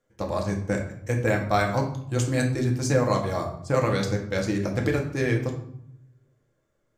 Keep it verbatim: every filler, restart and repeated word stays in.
tapa sitten eteenpäin. Jos miettii sitten seuraavia, seuraavia steppejä siitä, että pidettiin